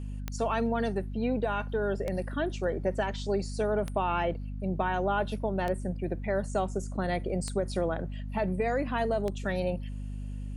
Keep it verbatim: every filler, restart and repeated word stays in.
So I'm one of the few doctors in the country that's actually certified in biological medicine through the Paracelsus Clinic in Switzerland. I've had very high level training.